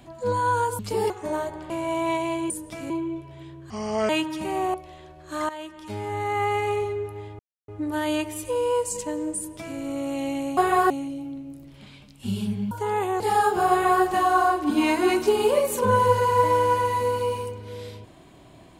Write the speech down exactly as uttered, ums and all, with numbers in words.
Lost to blood asking. I came, I came, my existence came. In the world of beauty's way.